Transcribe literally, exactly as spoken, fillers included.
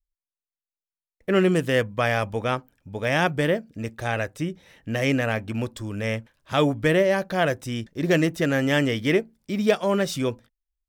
Ĩno nĩ mĩthemba ya mboga. Mboga ya mbere nĩ karati na ĩna rangi mũtune. Hau mbere ya karati iriganĩtie na nyanya igĩrĩ iria onacio